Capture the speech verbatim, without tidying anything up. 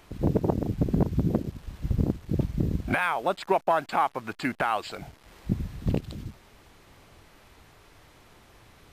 Now, let's go up on top of the two thousand.